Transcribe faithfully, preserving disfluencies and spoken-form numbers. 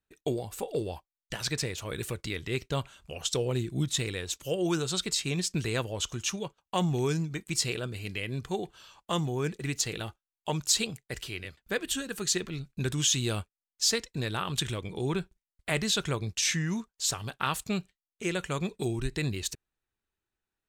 ord for ord. Der skal tages højde for dialekter, vores dårlige udtale af sproget, og så skal tjenesten lære vores kultur og måden, vi taler med hinanden på, og måden, at vi taler om ting at kende. Hvad betyder det for eksempel, når du siger, sæt en alarm til klokken otte? Er det så klokken tyve samme aften, eller klokken otte den næste?